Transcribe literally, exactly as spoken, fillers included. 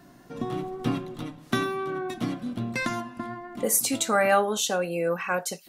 This tutorial will show you how to